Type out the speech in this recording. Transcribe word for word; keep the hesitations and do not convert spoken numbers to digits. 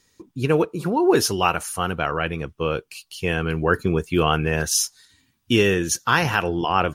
You know, what, what was a lot of fun about writing a book, Kim, and working with you on this is I had a lot of